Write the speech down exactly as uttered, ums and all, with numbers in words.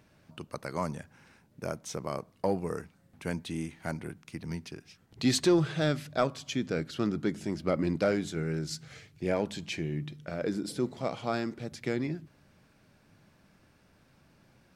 to Patagonia. That's about over twenty hundred kilometers. Do you still have altitude though? Because one of the big things about Mendoza is the altitude. Uh, is it still quite high in Patagonia?